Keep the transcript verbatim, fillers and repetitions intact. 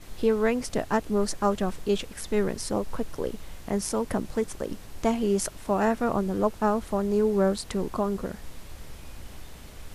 He wrings the utmost out of each experience so quickly and so completely that he is forever on the lookout for new worlds to conquer.